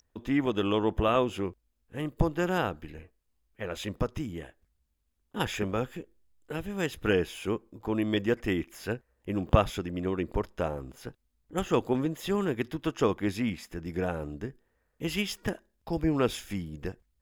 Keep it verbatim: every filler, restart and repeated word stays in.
Il motivo del loro plauso è imponderabile, è la simpatia. Aschenbach aveva espresso con immediatezza, in un passo di minore importanza, la sua convinzione che tutto ciò che esiste di grande esista come una sfida